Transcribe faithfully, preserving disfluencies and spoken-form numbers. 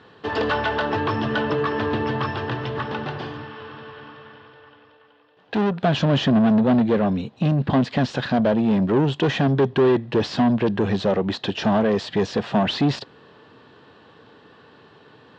درود بر شما شنوندگان گرامی. این پادکست خبری امروز دوشنبه دو دسامبر دو هزار و بیست و چهار اسپیس فارسی است